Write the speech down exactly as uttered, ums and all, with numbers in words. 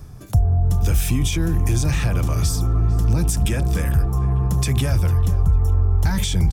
The future is ahead of us. Let's get there. Together. Action